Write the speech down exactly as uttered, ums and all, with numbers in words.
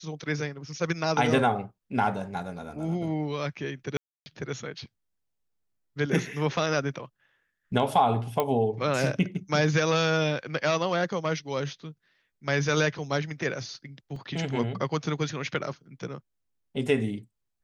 Season três ainda? Você não sabe nada Ainda dela? não. Nada, nada, nada, nada. Uh, ok, interessante, interessante. Beleza, não vou falar nada então. Não fale, por favor. Ah, é, mas ela, ela não é a que eu mais gosto, mas ela é a que eu mais me interesso. Porque, tipo, Uhum. aconteceram coisas que eu não esperava, entendeu? Entendi.